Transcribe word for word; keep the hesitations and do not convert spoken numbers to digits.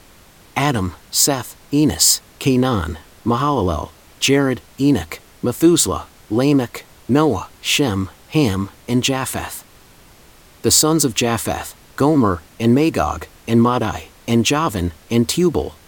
Adam, Seth, Enos, Canaan, Mahalalel, Jared, Enoch, Methuselah, Lamech, Noah, Shem, Ham, and Japheth. The sons of Japheth, Gomer, and Magog, and Madai, and Javan, and Tubal,